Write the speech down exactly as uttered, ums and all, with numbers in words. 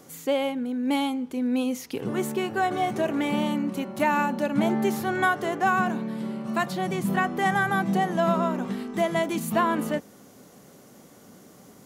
Se mi menti, mischi il whisky coi miei tormenti, ti addormenti su note d'oro, facce distratte la notte loro, delle distanze.